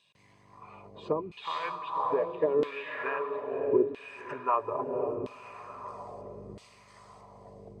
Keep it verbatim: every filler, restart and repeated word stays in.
Sometimes they're carrying that with another.